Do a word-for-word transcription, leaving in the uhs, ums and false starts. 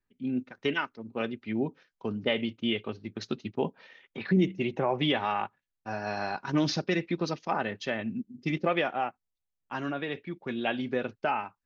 incatenato ancora di più con debiti e cose di questo tipo, e quindi ti ritrovi a, eh, a non sapere più cosa fare, cioè n- ti ritrovi a, a- a non avere più quella libertà